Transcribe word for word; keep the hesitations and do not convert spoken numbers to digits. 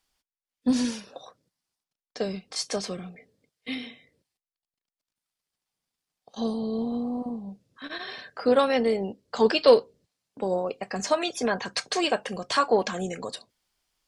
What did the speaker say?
음. 네. 진짜 저렴해요. 어. 그러면은 거기도 뭐 약간 섬이지만 다 툭툭이 같은 거 타고 다니는 거죠?